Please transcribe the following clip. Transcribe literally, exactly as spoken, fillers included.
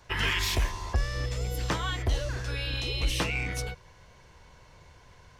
It's hard to breathe. Machines.